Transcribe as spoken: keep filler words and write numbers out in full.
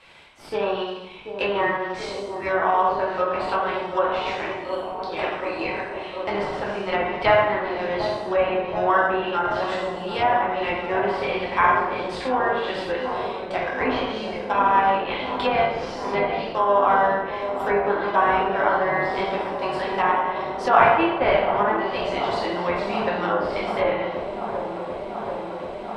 staying, and we're also focused on like what to train every year. And this is something that I've definitely noticed way more being on social media. I mean, I've noticed it in the past in stores, just with decorations you can buy and gifts that people are frequently buying for others and different things like that. So I think that one of the things that just annoys me the most is that